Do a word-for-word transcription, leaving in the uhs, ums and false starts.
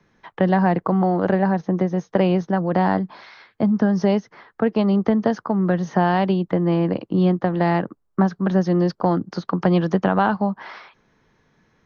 relajar como relajarse ante ese estrés laboral. Entonces, ¿por qué no intentas conversar y tener y entablar más conversaciones con tus compañeros de trabajo?